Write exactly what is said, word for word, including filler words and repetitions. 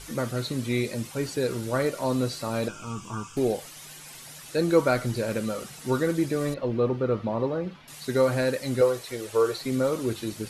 by pressing G and place it right on the side of our pool. Then go back into edit mode. We're going to be doing a little bit of modeling, so go ahead and go into vertice mode, which is this